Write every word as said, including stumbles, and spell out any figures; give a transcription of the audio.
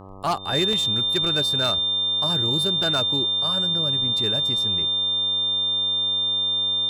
ఆ ఐరిష్ నృత్య ప్రదర్శన ఆ రోజంతా నాకు ఆనందం అనిపించేలా చేసింది.